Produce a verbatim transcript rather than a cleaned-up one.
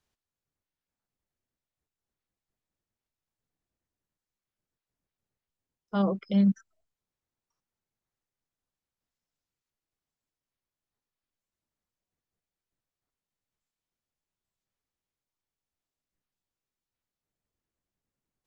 اه، اوكي.